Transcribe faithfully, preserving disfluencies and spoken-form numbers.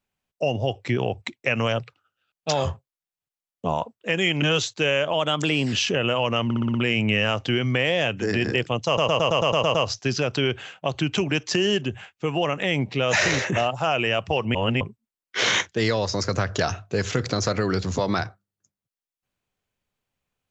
om hockey och N H L. Ja. Ja, en ynnest Adam Blinch eller Adam Bling att du är med. Det, det är fantastiskt att du, att du tog det tid för våran enkla, simpla, härliga podd. Det är jag som ska tacka. Det är fruktansvärt roligt att få vara med.